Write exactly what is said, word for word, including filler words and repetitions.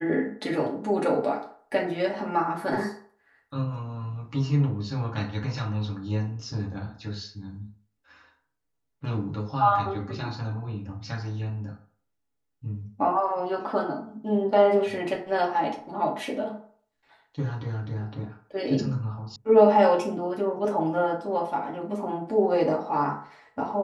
这种步骤吧，感觉很麻烦。嗯，比起卤制，我感觉更像某种腌制的，就是卤的话，感觉不像是那个味道，像是腌的。嗯，哦，有可能，嗯，大概就是真的还挺好吃的。对啊，对啊，对啊，对啊，就真的对，很好吃。猪肉还有挺多就是不同的做法，就不同部位的话。